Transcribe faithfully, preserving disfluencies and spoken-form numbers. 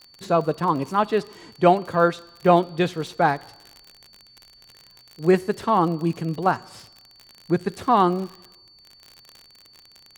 of the tongue. It's not just don't curse, don't disrespect. With the tongue, we can bless. With the tongue,